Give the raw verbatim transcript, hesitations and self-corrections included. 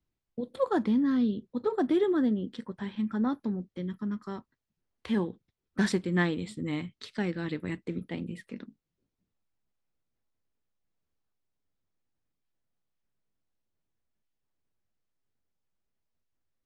音が出ない、音が出るまでに結構大変かなと思って、なかなか手を出せてないですね。機会があればやってみたいんですけど。